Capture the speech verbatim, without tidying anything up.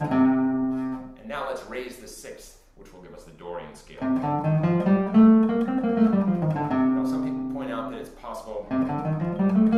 And now let's raise the sixth, which will give us the Dorian scale. Now some people point out that it's possible